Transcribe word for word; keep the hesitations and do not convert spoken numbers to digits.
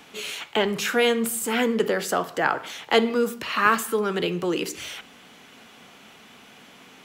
and transcend their self-doubt and move past the limiting beliefs.